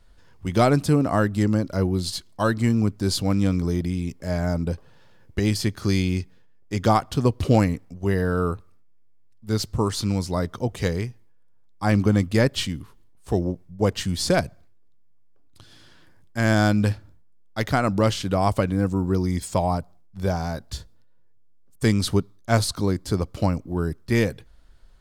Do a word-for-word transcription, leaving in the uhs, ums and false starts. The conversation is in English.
We got into an argument. I was arguing with this one young lady, and basically it got to the point where this person was like, okay, I'm going to get you for what you said. And I kind of brushed it off. I never really thought that things would escalate to the point where it did.